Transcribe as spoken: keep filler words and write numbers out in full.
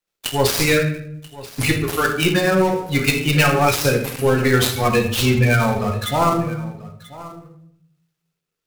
We'll see it. If you prefer email, you can email us at wordbeersquad at gmail dot com.